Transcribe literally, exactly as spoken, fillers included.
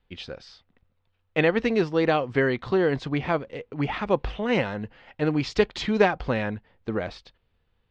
teach this. And everything is laid out very clear, and so we have we have a plan, and then we stick to that plan the rest